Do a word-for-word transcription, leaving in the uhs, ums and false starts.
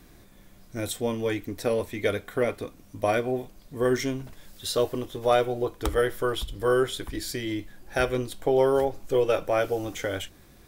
That's one way you can tell if you got a correct Bible version. Just open up the Bible, look at the very first verse. If you see heavens plural, throw that Bible in the trash.